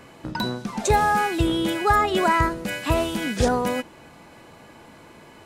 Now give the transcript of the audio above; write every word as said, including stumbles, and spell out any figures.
这里挖一挖，嘿呦！